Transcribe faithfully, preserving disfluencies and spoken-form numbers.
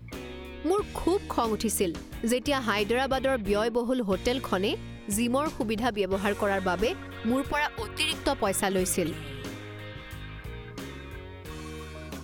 মোৰ খুব খং উঠিছিল যেতিয়া হায়দৰাবাদৰ ব্যয়বহুল হোটেলখনে জিমৰ সুবিধা ব্যৱহাৰ কৰাৰ বাবে মোৰ পৰা অতিৰিক্ত পইচা লৈছিল।